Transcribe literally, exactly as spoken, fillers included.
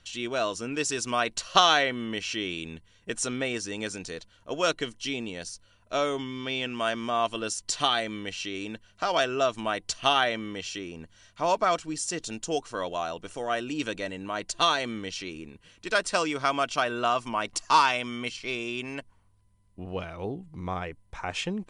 G. Wells, and this is my time machine. It's amazing, isn't it? A work of genius. Oh, me and my marvelous time machine. How I love my time machine. How about we sit and talk for a while before I leave again in my time machine? Did I tell you how much I love my time machine? Well, my passion